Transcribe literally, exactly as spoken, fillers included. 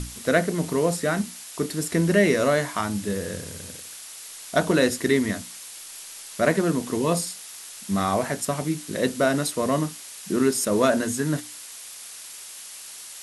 كنت راكب ميكروباص يعني، كنت في اسكندريه رايح عند اكل ايس كريم يعني. فراكب الميكروباص مع واحد صاحبي، لقيت بقى ناس ورانا بيقولوا للسواق نزلنا